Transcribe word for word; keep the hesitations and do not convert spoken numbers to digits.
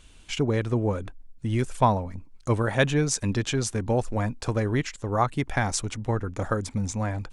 away to the wood, the youth following. Over hedges and ditches they both went till they reached the rocky pass which bordered the herdsman's land.